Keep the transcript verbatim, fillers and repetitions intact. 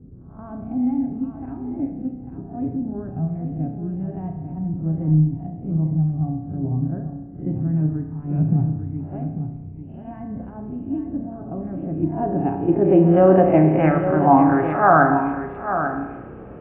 Um, and then we found there's just slightly more ownership. We know that tenants live in single-family homes for longer. The turnover time is less frequent. And um, they take some more ownership because of that, because they know that they're there for longer term.